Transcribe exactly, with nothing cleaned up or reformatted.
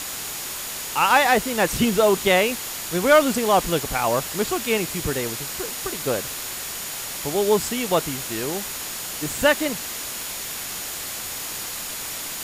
I, I think that seems okay. I mean, we are losing a lot of political power. And we're still gaining two per day, which is pretty, pretty good. But we'll, we'll see what these do. The second